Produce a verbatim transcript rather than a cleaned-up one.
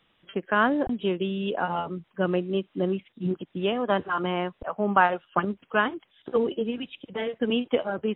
ਸ਼ਿਕਾਲ ਜਿਹੜੀ ਗਵਰਨਮੈਂਟ ਨੇ ਨਵੀਂ ਸਕੀਮ ਕੀਤੀ ਹੈ ਉਹਦਾ ਨਾਮ ਹੈ ਹੋਮ ਬਾਇਰ ਫੰਡ ਗ੍ਰਾਂਟ। ਸੋ ਇਹਦੇ ਵਿੱਚ ਕਿੱਦਾਂ ਸਮੀਤ ਵੀ